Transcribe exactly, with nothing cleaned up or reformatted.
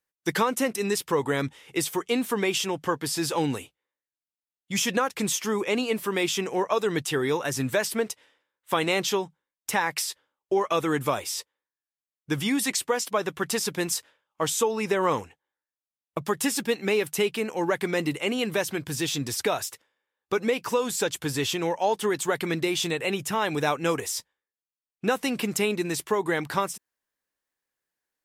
The content in this program is for informational purposes only. You should not construe any information or other material as investment, financial, tax, or other advice. The views expressed by the participants are solely their own. A participant may have taken or recommended any investment position discussed, but may close such position or alter its recommendation at any time without notice. Nothing contained in this program constitutes